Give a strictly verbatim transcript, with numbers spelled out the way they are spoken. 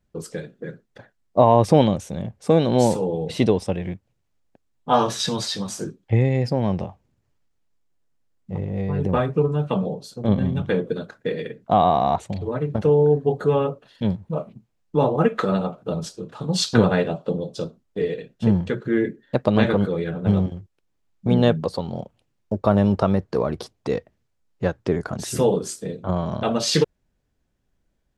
気をつけないとやっぱり。ああ、そうなんですね。そういうのもそう。指導される。ああ、します、します。へえ、そうなんだ。あんまええ、でも、りバイトの中もそんなにうんうん。仲良くなくて、ああ、そう。割なんか、と僕は、うん、まあ、まあ悪くはなかったんですけど、楽しくはうん、ないなって思っちゃって、結うん。局、やっぱなんか、長くはやらなかった。うん。みんなやっぱうん。その、お金のためって割り切ってやってる感じ。そうですね。ああ、あんま仕事